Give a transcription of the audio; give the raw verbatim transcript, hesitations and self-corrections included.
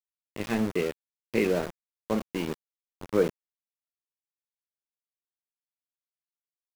ehangdir, Hela, Ponti, Rwy.